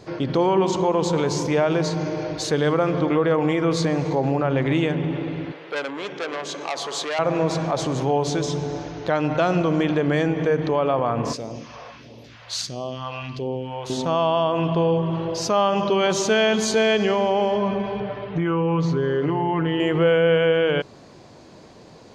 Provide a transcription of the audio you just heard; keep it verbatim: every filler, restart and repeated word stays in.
y todos los coros celestiales celebran tu gloria unidos en común alegría. Permítenos asociarnos a sus voces, cantando humildemente tu alabanza. Santo, santo, santo es el Señor, Dios del universo.